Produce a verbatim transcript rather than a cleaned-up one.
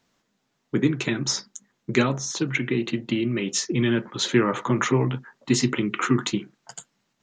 Within camps, guards subjugated the inmates in an atmosphere of controlled, disciplined cruelty.